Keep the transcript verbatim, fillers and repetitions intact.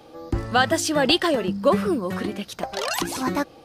私はリカよりごふん遅れてきた。わた